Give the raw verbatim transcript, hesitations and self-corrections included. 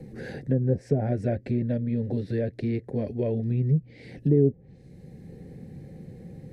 na nasaha zake na miongozo yake kwa waumini. Leo